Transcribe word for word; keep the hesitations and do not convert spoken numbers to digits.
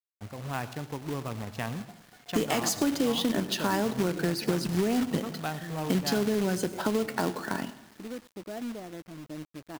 The exploitation of child workers was rampant until there was a public outcry.